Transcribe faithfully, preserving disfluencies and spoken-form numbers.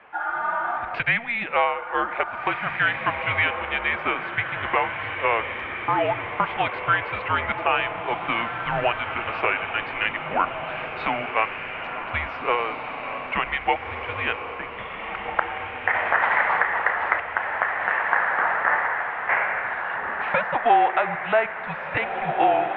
Today we uh, are, have the pleasure of hearing from Juliette Munyaneza speaking about uh, her own personal experiences during the time of the, the Rwandan genocide in nineteen ninety-four. So um, please uh, join me in welcoming Juliette. Thank you. First of all, I would like to thank you all